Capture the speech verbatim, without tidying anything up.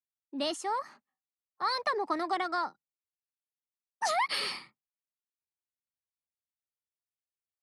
でしょ？あんたもこの柄が